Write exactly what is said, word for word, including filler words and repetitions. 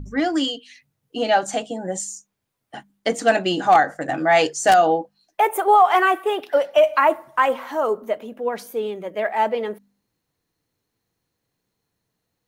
really, you know, taking this, it's going to be hard for them, right? So it's, well, and I think, it, I, I hope that people are seeing that they're ebbing and